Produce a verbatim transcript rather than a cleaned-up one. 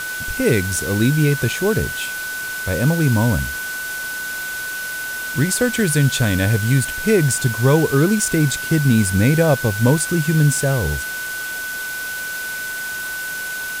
Pigs Alleviate the Shortage by Emily Mullen. Researchers in China have used pigs to grow early-stage kidneys made up of mostly human cells.